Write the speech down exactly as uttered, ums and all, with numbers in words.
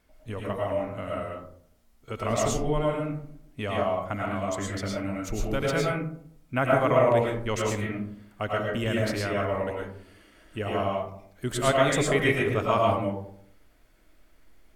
joka on ö, transsukupuolinen, ja hänellä on siinä sellainen suhteellisen näkyvä rooli, joskin aika pieneksi jäävä rooli. Ja yksi aika iso kritiikki tätä hahmoa